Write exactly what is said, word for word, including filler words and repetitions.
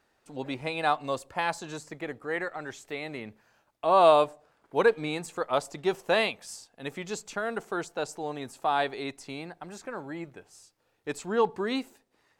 We'll be hanging out in those passages to get a greater understanding of what it means for us to give thanks. And if you just turn to First Thessalonians five eighteen, I'm just going to read this. It's real brief.